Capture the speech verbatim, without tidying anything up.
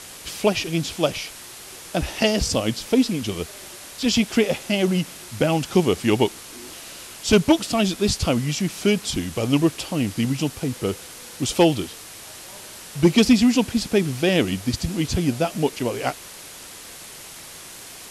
flesh against flesh, and hair sides facing each other to actually create a hairy bound cover for your book. So book size at this time was usually referred to by the number of times the original paper was folded. Because these original pieces of paper varied, this didn't really tell you that much about the act.